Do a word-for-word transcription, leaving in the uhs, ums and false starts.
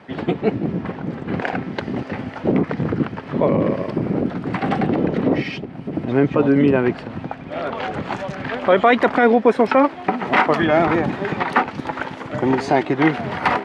Oh là là. Il n'y a même pas de mille avec ça. Ah, il paraît que t'as pris un gros poisson-chat. Pas vu là, oui. mille cinq et deux.